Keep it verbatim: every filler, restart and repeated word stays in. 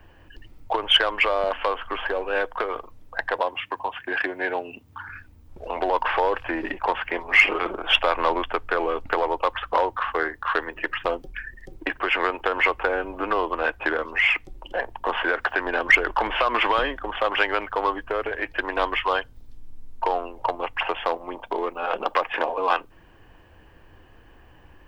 quando chegámos à fase crucial da época, acabámos por conseguir reunir um, um bloco forte e, e conseguimos uh, estar na luta pela, pela volta a Portugal, que foi, que foi muito importante. E depois no Grande Prémio J N de novo, né? Tivemos, bem, considero que terminámos, começámos bem, começámos em grande com uma vitória e terminámos bem com, com uma prestação muito boa na, na parte final do ano.